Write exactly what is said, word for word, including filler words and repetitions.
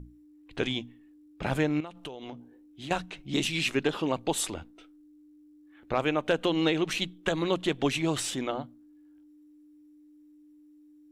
který právě na tom, jak Ježíš vydechl naposled, právě na této nejhlubší temnotě Božího Syna